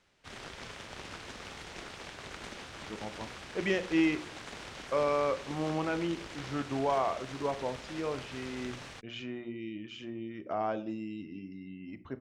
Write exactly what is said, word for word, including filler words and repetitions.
Je comprends. Eh bien, et euh, mon, mon ami, je dois, je dois partir. J'ai, j'ai, j'ai à aller préparer